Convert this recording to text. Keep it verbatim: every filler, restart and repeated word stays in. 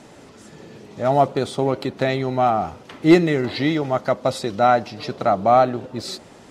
É uma pessoa que tem uma energia, uma capacidade de trabalho